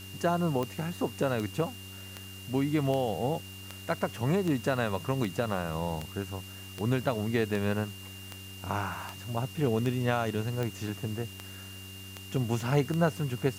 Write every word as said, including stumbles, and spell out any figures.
자는 뭐 어떻게 할 수 없잖아요. 그쵸? 뭐 이게 뭐, 어? 딱딱 정해져 있잖아요. 막 그런 거 있잖아요. 그래서 오늘 딱 옮겨야 되면은, 아, 정말 하필 오늘이냐, 이런 생각이 드실 텐데, 좀 무사히 끝났으면 좋겠습니다.